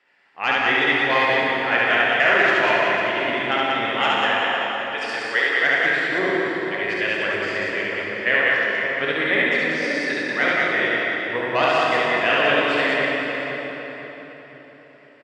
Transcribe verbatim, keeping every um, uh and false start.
I'm digging coffee. I've got Harry's coffee. He can come to me a lot now. This is a great breakfast food. I guess that's why this is different from Paris. But it remains consistent throughout the day, robust, yet mellow and